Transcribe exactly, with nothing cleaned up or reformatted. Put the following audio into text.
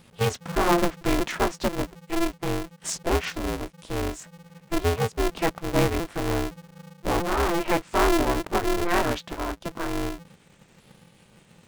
He's proud of being trusted with anything, especially with keys, and he has been kept waiting for them, while I had far more important matters to occupy me.